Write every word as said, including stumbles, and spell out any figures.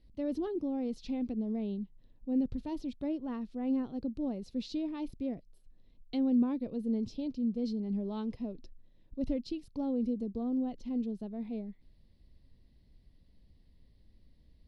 There was one glorious tramp in the rain, when the professor's great laugh rang out like a boy's for sheer high spirits, and when Margaret was an enchanting vision in her long coat, with her cheeks glowing through the blown wet tendrils of her hair.